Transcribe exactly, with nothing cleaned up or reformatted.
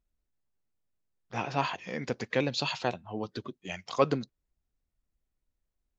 لأ صح، أنت بتتكلم صح فعلًا، هو التك يعني تقدُّم